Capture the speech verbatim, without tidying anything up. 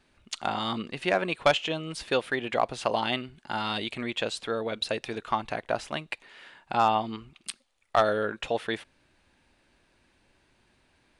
Um, if you have any questions, feel free to drop us a line. Uh, you can reach us through our website through the Contact Us link. Um, our toll-free